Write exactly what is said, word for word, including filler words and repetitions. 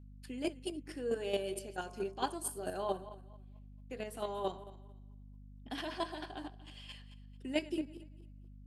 블랙핑크에 제가 되게 빠졌어요. 그래서 블랙핑